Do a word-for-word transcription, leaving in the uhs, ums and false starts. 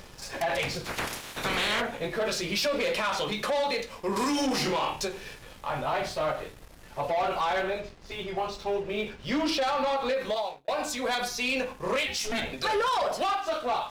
At Exeter, the mayor, in courtesy, he showed me a castle. He called it Rougemont. And I started. Upon Ireland, see, he once told me, you shall not live long once you have seen Richmond. My lord! What's o'clock?